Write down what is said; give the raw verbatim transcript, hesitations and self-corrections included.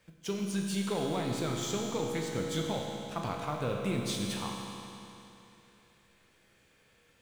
中资机构万象收购 Fisker 之后，他把他的电池厂